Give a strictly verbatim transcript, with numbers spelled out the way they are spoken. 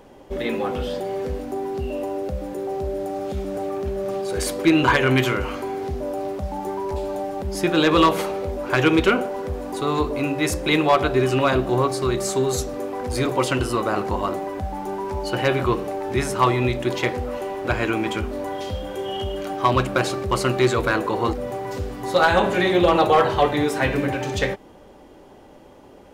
Plain water. So spin the hydrometer. See the level of hydrometer. So in this plain water there is no alcohol, so it shows zero percent of alcohol. So here we go. This is how you need to check the hydrometer. How much percentage of alcohol. So I hope today you learn about how to use hydrometer to check